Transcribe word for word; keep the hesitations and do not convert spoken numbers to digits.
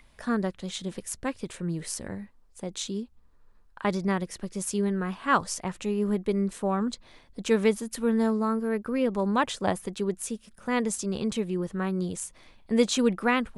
"Conduct I should have expected from you, sir," said she. "I did not expect to see you in my house after you had been informed that your visits were no longer agreeable, much less that you would seek a clandestine interview with my niece, and that she would grant